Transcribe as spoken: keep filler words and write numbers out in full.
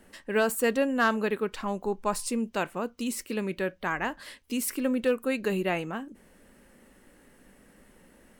र sedan नाम गरेको ठाउँको पश्चिमतर्फ तीस किलोमिटर टाढा तीस किलोमिटरकै गहिराईमा